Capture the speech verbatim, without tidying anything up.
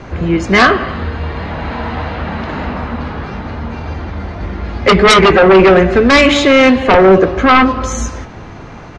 Use now. Agree to the legal information, follow the prompts.